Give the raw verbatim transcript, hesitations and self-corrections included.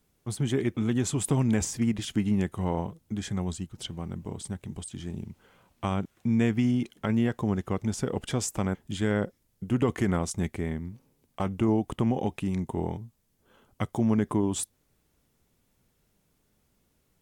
Myslím, že i lidi jsou z toho nesví, když vidí někoho, když je na vozíku třeba, nebo s nějakým postižením. A neví ani jak komunikovat. Mně se občas stane, že jdu do kina s někým a jdu k tomu okýnku a komunikuju s